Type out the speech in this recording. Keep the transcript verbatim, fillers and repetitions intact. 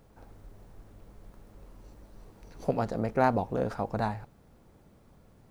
ผมอาจจะไม่กล้าบอกเลิกเขาก็ได้ครับ